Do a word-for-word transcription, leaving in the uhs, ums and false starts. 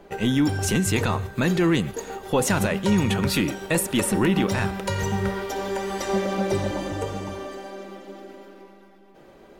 A U 闲斜杠 Mandarin 或下载应用程序 S B S Radio App。